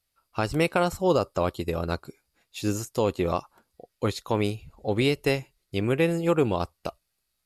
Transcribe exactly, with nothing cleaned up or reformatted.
はじめからそうだったわけではなく、手術当時は、落ち込み、怯えて、眠れぬ夜もあった。